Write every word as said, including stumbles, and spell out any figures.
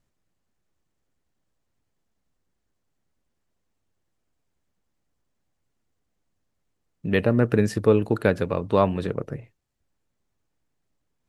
बेटा मैं प्रिंसिपल को क्या जवाब दूँ, आप मुझे बताइए।